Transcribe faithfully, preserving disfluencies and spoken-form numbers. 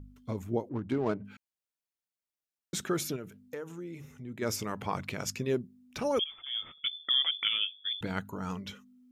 of what we're doing. Kirsten, of every new guest in our podcast, can you tell us background